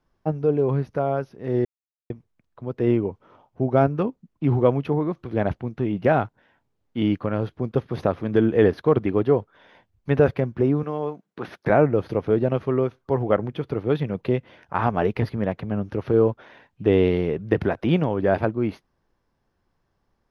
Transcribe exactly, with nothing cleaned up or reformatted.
dándole, vos estás, eh, ¿cómo te digo? Jugando y jugar muchos juegos, pues ganas puntos y ya. Y con esos puntos, pues estás subiendo el, el score, digo yo. Mientras que en Play uno pues claro, los trofeos ya no solo es por jugar muchos trofeos, sino que, ah, marica, es que mira que me dan un trofeo de, de platino, ya es algo distinto.